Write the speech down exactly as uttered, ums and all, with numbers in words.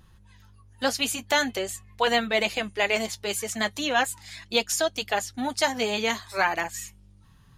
Los visitantes pueden ver ejemplares de especies nativas y exóticas, muchas de ellas raras.